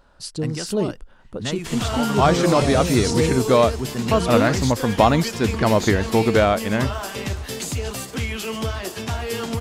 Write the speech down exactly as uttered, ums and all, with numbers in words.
still and asleep. What? But now you can I should not be up here. We should have got, I don't know, someone from Bunnings to come up here and talk about, you know,